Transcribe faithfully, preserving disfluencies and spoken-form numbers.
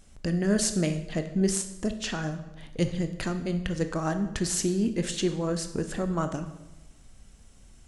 The nursemaid had missed the child and had come into the garden to see if she was with her mother.